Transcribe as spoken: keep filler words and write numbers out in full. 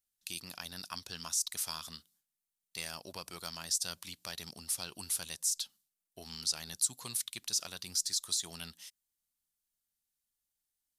gegen einen Ampelmast gefahren. Der Oberbürgermeister blieb bei dem Unfall unverletzt. Um seine Zukunft gibt es allerdings Diskussionen,